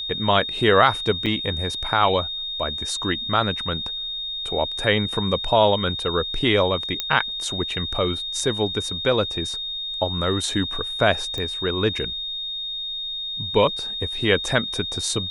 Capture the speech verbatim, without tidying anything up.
it might hereafter be in his power, by discreet management, to obtain from the Parliament a repeal of the acts which imposed civil disabilities on those who professed his religion. But if he attempted to subdue